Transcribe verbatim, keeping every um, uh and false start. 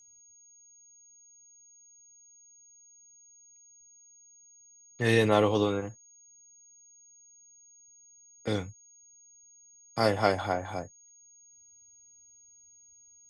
ええ、なるほどね。うん。はいはいはいはい。